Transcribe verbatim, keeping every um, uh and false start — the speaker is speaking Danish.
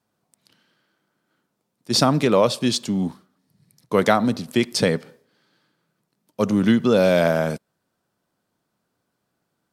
Det samme gælder også, hvis du går i gang med dit vægttab, og du i løbet af